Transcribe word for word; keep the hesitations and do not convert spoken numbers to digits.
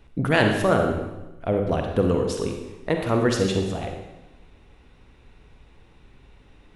Grand fun, I replied dolorously, and conversation flagged.